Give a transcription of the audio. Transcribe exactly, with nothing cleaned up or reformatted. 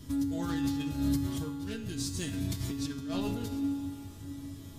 or is it a horrendous thing? It's irrelevant.